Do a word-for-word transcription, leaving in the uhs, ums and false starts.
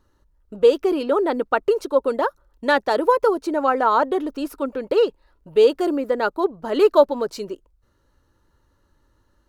బేకరీలో నన్ను పట్టించుకోకుండా నా తరువాత వచ్చిన వాళ్ళ ఆర్డర్లు తీసుకుంటుంటే బేకర్ మీద నాకు భలే కోపమొచ్చింది.